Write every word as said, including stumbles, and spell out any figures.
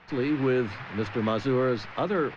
with Mister Mazur's other